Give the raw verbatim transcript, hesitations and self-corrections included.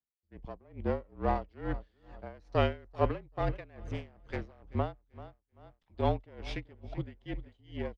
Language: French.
des problèmes de Roger. Euh, c'est un problème pan-canadien présentement. Donc, euh, je sais qu'il y a beaucoup d'équipes qui euh,